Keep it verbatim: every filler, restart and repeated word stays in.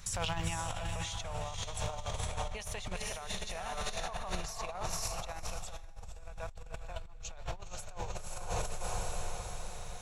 wyposażenia kościoła Wrocławia. Jesteśmy w trakcie. Po komisjach z udziałem pracowników delegatury w Tarnobrzegu zostało